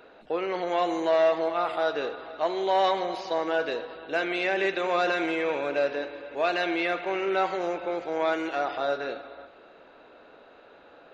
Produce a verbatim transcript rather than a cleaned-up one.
قل هو الله أحد الله الصمد لم يلد ولم يولد ولم يكن له كفوا أحد.